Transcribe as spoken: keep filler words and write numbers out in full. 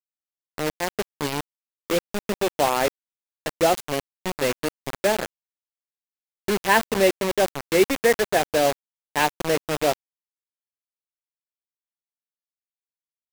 and want to see if we can provide adjustments to make it better. We have to make some adjustments. David Bickerstaff, though, has to make some adjustments.